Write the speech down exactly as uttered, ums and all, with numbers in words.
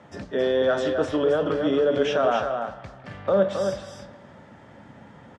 É, as dicas do Leandro Vieira, meu xará. Antes,